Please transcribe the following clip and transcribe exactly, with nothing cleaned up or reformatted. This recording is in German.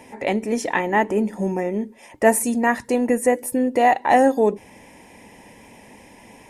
endlich einer den Hummeln, dass sie nach den Gesetzen der Aerodynamik